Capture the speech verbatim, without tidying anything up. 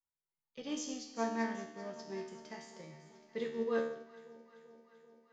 It is used primarily for automated testing, but it will work